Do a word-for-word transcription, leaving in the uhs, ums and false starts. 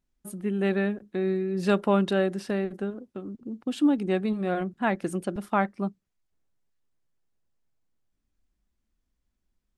Bazı dilleri e, Japoncaydı şeydi. E, Hoşuma gidiyor bilmiyorum. Herkesin tabii farklı.